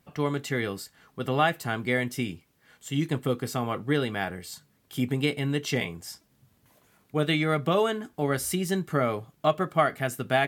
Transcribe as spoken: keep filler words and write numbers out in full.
outdoor materials with a lifetime guarantee, so you can focus on what really matters, keeping it in the chains. Whether you're a Bowen or a seasoned pro, Upper Park has the back